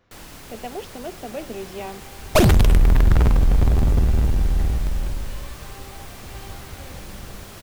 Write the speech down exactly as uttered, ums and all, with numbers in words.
Потому что мы с тобой друзья.